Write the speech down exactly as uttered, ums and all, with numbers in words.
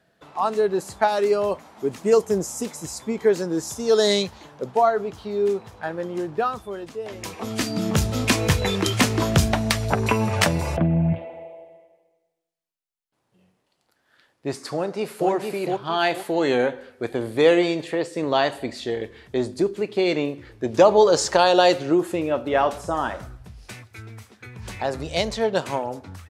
Under this patio with built-in six speakers in the ceiling, a barbecue, and when you're done for the day. This twenty-four feet high foyer with a very interesting light fixture is duplicating the double skylight roofing of the outside. As we enter the home,